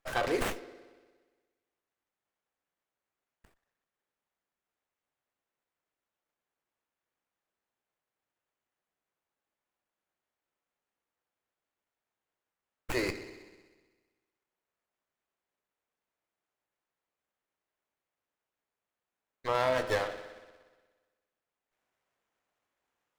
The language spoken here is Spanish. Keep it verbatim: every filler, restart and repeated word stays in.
Harris. Sí. Ah, ya.